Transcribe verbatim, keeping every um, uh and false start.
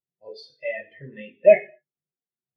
and terminate there.